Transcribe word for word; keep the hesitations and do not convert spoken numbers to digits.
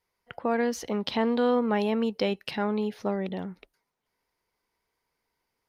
Headquarters in Kendall, Miami-Dade County, Florida.